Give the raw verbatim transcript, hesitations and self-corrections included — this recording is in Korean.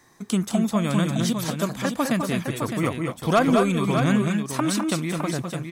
특히 청소년은 이십사 점 팔 퍼센트에 그쳤고요. 불안 요인으로는 삼십 점 일 퍼센트,